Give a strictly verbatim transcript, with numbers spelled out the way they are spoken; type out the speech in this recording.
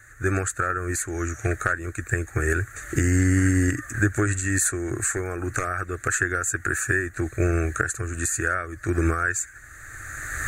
demonstraram isso hoje com o carinho que tem com ele. E depois disso foi uma luta árdua para chegar a ser prefeito, com questão judicial e tudo mais.